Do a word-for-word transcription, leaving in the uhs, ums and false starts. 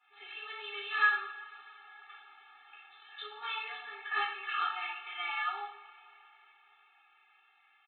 รู้ไหมเรื่องมันกลายเป็นข่าวใหญ่ไปแล้ว